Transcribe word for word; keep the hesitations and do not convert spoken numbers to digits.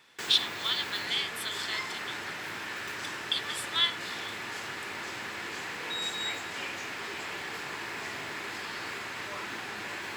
שאמורה למלא את צורכי התינוק. עם הזמן